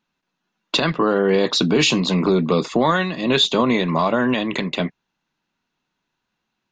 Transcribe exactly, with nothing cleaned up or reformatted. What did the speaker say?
Temporary exhibitions include both foreign and Estonian modern and contemporary.